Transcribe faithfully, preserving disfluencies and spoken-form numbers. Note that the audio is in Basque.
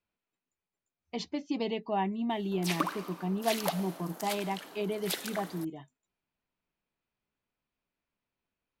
Espezie bereko animalien arteko kanibalismo portaerak ere deskribatu dira.